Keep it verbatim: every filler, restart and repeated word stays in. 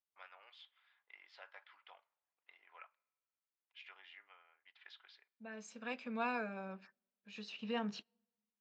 permanence et ça attaque tout le temps et voilà. Je te résume, heu, vite fait ce que c'est. Bah, c'est vrai que moi, heu, je suivais un petit